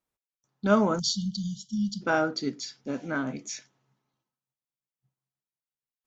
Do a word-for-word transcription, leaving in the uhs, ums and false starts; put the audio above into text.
No one seemed to have thought about it that night.